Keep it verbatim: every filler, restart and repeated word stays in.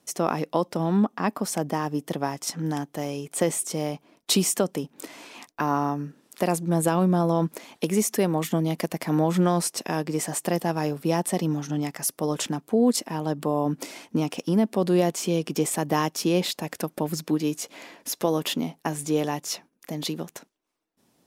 To aj o tom, ako sa dá vytrvať na tej ceste čistoty. A teraz by ma zaujímalo, existuje možno nejaká taká možnosť, kde sa stretávajú viacerí, možno nejaká spoločná púť alebo nejaké iné podujatie, kde sa dá tiež takto povzbudiť spoločne a zdieľať ten život?